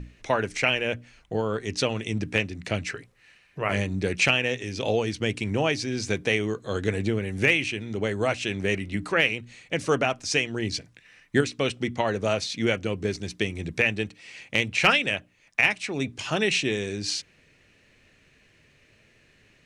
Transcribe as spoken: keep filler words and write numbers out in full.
part of China or its own independent country. Right. And uh, China is always making noises that they were, are going to do an invasion the way Russia invaded Ukraine, and for about the same reason. You're supposed to be part of us. You have no business being independent. And China actually punishes